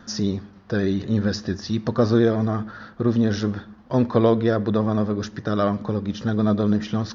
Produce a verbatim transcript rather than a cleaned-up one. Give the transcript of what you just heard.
tej inwestycji. Pokazuje ona również, że onkologia, budowa nowego szpitala onkologicznego na Dolnym Śląsku